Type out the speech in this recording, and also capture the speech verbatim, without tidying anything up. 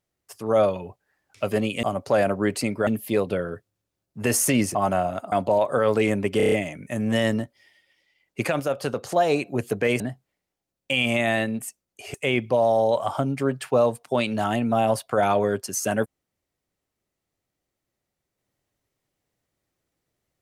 throw of any on a play on a routine ground infielder this season on a, on a ball early in the game. And then he comes up to the plate with the base and hits a ball one twelve point nine miles per hour to center.